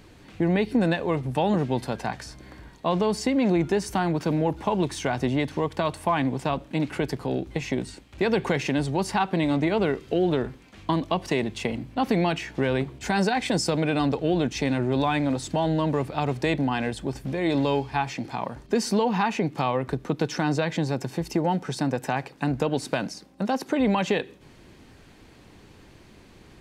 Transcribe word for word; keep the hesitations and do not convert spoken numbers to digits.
You're making the network vulnerable to attacks. Although seemingly this time with a more public strategy, it worked out fine without any critical issues. The other question is what's happening on the other, older, unupdated chain? Nothing much, really. Transactions submitted on the older chain are relying on a small number of out-of-date miners with very low hashing power. This low hashing power could put the transactions at the fifty-one percent attack and double spends. And that's pretty much it.